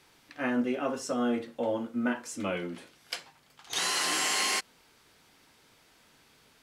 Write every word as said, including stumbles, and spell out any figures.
and the other side on max mode.